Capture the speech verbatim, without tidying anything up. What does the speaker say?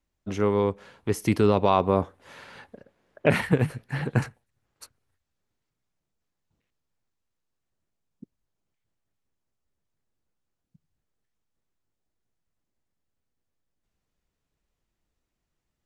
Gio vestito da papa.